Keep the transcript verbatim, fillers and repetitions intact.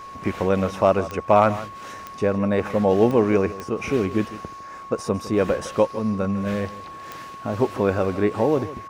people in as far as Japan, Germany, from all over really, so it's really good. Lets them see a bit of Scotland, and uh, I hopefully have a great holiday.